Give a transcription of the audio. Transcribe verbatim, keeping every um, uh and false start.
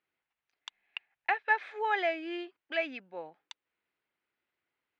Eƒe fuwo le ɣi kple yibɔ.